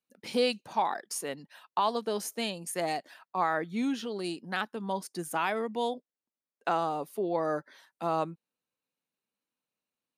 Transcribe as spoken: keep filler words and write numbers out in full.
pig parts and all of those things that are usually not the most desirable uh, for um,